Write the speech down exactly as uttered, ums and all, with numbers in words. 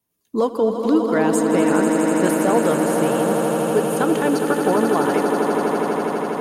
Local bluegrass band, The Seldom Scene, would sometimes perform live.